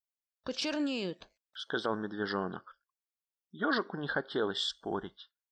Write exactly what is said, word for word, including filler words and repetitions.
почернеют, — сказал медвежонок. Ежику не хотелось спорить.